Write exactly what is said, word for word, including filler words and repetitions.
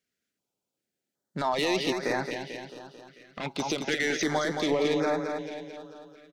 No, ya dijiste, ¿eh? Aunque siempre que decimos esto, igual es la...